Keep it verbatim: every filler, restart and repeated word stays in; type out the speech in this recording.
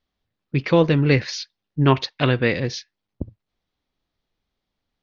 We call them lifts, not elevators.